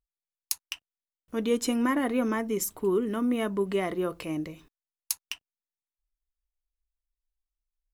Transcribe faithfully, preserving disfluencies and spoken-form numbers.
Odiechieng' mar ariyo mar dhi skul, nomiya buge ariyo kende.